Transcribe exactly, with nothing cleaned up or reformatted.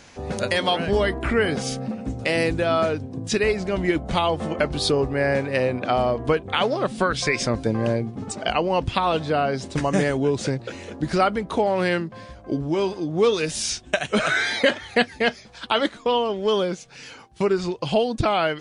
That's and my boy Chris. And uh, today's going to be a powerful episode, man. And uh, But I want to first say something, man. I want to apologize to my man Wilson because I've been calling him Will Willis. I've been calling him Willis for this whole time.